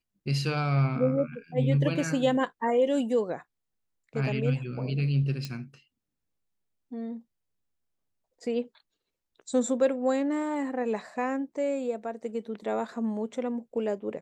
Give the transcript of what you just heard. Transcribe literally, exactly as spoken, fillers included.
Esa Hay otro es hay muy otro que se buena. llama Aero Yoga, que también es Aeroyoga, mira bueno. qué interesante. Mm, sí, son súper buenas, es relajante y aparte que tú trabajas mucho la musculatura.